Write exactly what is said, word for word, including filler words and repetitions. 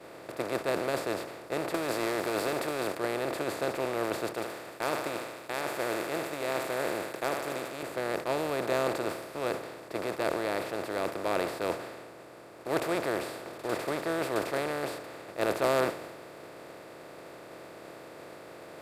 to get that message into his ear, goes into his brain, into his central nervous system, out the afferent, into the afferent, and out through the efferent, all the way down to the foot to get that reaction throughout the body. So we're tweakers. We're tweakers, we're trainers, and it's our